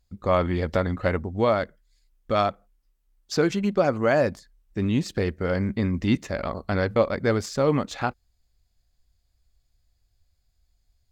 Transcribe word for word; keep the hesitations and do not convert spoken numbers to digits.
Garvey have done incredible work. But so few people have read the newspaper in, in detail, and I felt like there was so much happening.